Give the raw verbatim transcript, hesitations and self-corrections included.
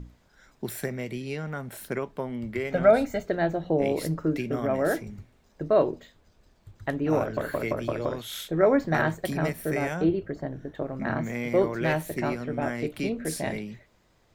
The rowing system as a whole includes the rower, the boat, and the oar. The rower's mass accounts for about eighty percent of the total mass, the boat's mass accounts for about fifteen percent,